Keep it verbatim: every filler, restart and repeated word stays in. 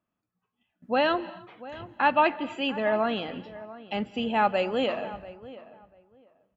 Well, I'd like to see their land and see how they live.